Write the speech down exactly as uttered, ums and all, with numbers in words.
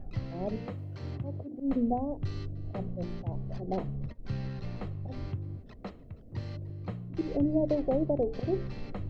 And how could we not have this thought come up? Could there be any other way that it wouldn't?